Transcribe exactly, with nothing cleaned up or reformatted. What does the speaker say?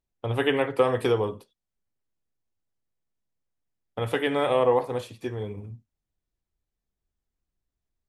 انا فاكر ان انا كنت بعمل كده برضه. انا فاكر ان انا اه روحت ماشي كتير من.